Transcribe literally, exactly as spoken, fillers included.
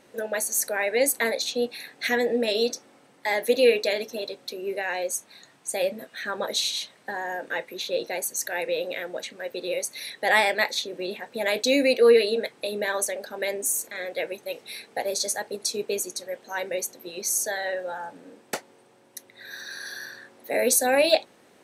you know, my subscribers and actually haven't made a video dedicated to you guys, saying how much um, I appreciate you guys subscribing and watching my videos. But I am actually really happy, and I do read all your e emails and comments and everything, but it's just I've been too busy to reply most of you, so um, very sorry.